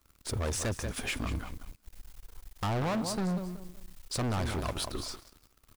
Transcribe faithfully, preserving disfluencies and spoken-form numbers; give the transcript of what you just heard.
So I said to the fishmonger, "I want some, some nice lobsters."